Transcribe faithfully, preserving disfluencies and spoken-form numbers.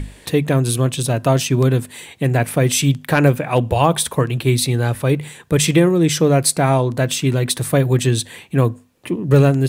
takedowns as much as I thought she would have in that fight. She kind of outboxed Courtney Casey in that fight, but she didn't really show that style that she likes to fight, which is, you know, relentless